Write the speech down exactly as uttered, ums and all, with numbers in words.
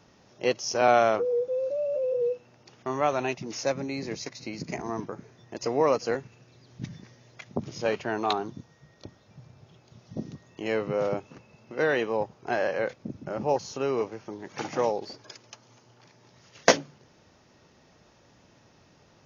It's uh, from about the nineteen seventies or sixties, can't remember. It's a Wurlitzer. This is how you turn it on. You have a variable, uh, a whole slew of different controls.